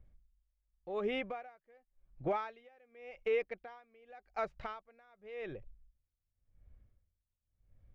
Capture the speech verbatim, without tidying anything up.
ओही बरख ग्वालियर में एकटा मिलक स्थापना भेल।